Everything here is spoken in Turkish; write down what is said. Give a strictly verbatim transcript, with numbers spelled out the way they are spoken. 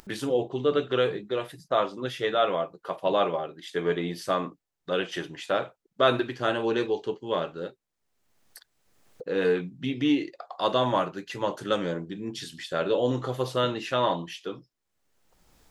Bizim okulda da gra- grafiti tarzında şeyler vardı, kafalar vardı. İşte böyle insanları çizmişler. Ben de bir tane voleybol topu vardı. Ee, bir, bir adam vardı, kim hatırlamıyorum. Birini çizmişlerdi. Onun kafasına nişan almıştım.